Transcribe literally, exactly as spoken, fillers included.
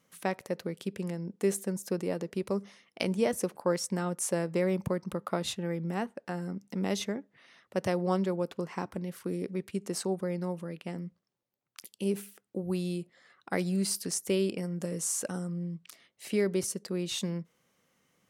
fact that we're keeping a distance to the other people. And yes, of course, now it's a very important precautionary me- um, measure, but I wonder what will happen if we repeat this over and over again. If we are used to stay in this um, fear-based situation